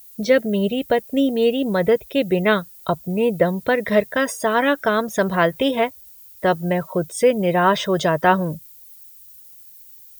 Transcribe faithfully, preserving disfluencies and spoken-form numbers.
जब मेरी पत्नी मेरी मदद के बिना अपने दम पर घर का सारा काम संभालती है, तब मैं खुद से निराश हो जाता हूँ।